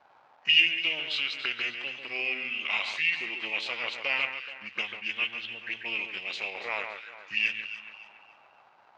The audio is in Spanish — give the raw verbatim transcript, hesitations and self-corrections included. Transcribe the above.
Y entonces tener control así de lo que vas a gastar y también al mismo tiempo de lo que vas a ahorrar. Bien.